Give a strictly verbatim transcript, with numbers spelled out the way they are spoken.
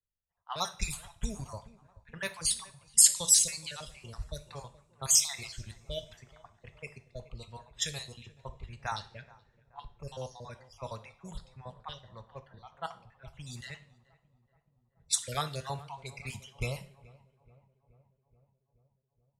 Avanti il futuro, per me questo disco segna la fine. Ho fatto una serie sull'hip hop, si chiama Perché l'hip hop, l'evoluzione dell'hip hop in Italia, otto episodi. L'ultimo parlo proprio della trama della fine, esplorando non poche critiche,